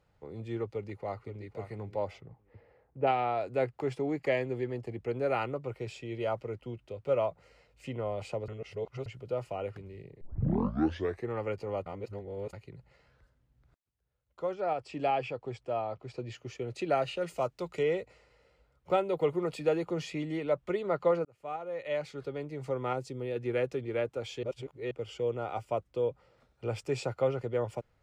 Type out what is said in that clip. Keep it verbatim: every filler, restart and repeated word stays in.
in giro per di qua, quindi perché non possono. Da, da questo weekend ovviamente riprenderanno perché si riapre tutto, però fino a sabato non solo si poteva fare, quindi che non avrei trovato una macchina. Cosa ci lascia questa, questa discussione? Ci lascia il fatto che quando qualcuno ci dà dei consigli, la prima cosa da fare è assolutamente informarsi in maniera diretta o indiretta se la persona ha fatto la stessa cosa che abbiamo fatto